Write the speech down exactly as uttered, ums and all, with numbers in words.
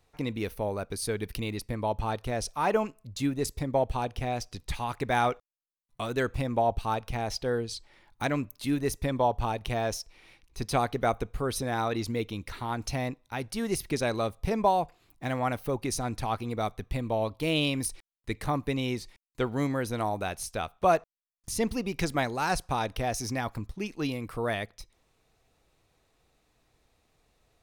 going to be a fall episode of Canadian Pinball Podcast. I don't do this pinball podcast to talk about other pinball podcasters. I don't do this pinball podcast to talk about the personalities making content. I do this because I love pinball and I want to focus on talking about the pinball games, the companies, the rumors, and all that stuff. But simply because my last podcast is now completely incorrect,